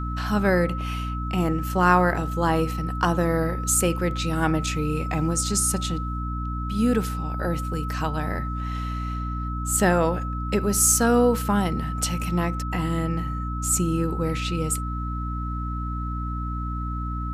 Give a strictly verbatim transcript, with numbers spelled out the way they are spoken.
covered in flower of life and other sacred geometry, and was just such a beautiful earthly color. So it was so fun to connect and see where she is